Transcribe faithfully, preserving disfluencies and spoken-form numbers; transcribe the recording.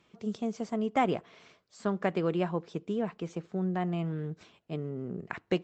contingencia sanitaria. Son categorías objetivas que se fundan en, en aspectos